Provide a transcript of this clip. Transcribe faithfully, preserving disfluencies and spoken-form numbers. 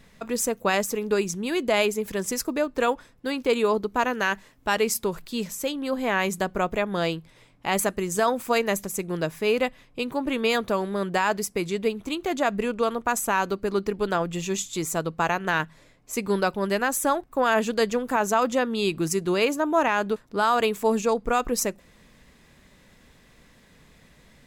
o sequestro em dois mil e dez em Francisco Beltrão, no interior do Paraná, para extorquir cem mil reais da própria mãe. Essa prisão foi nesta segunda-feira, em cumprimento a um mandado expedido em trinta de abril do ano passado pelo Tribunal de Justiça do Paraná. Segundo a condenação, com a ajuda de um casal de amigos e do ex-namorado, Lauren forjou o próprio sequestro.